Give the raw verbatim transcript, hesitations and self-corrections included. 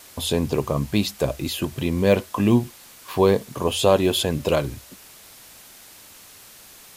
centrocampista y su primer club fue Rosario Central.